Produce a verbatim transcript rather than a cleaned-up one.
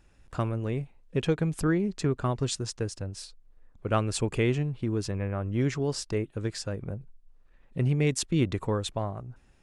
Commonly, it took him three to accomplish this distance, but on this occasion he was in an unusual state of excitement, and he made speed to correspond.